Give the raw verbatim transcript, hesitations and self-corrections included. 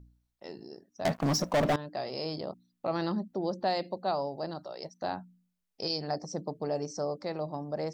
eh, ¿sabes cómo se cortan el cabello? Por lo menos estuvo esta época, o bueno, todavía está, en la que se popularizó que los hombres